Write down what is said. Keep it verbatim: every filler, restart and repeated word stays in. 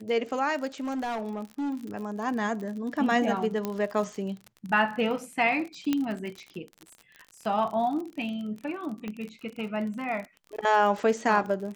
Daí ele falou, ah, eu vou te mandar uma. Hum, vai mandar nada. Nunca mais então, na vida eu vou ver a calcinha. Bateu certinho as etiquetas. Só ontem, foi ontem que eu etiquetei Valizer? Não, foi sábado.